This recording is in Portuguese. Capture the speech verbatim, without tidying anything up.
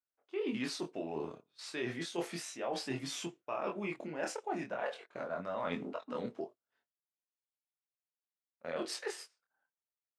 Que isso, pô? Serviço oficial, serviço pago e com essa qualidade, cara? Não, aí não dá não, pô. É, eu disse.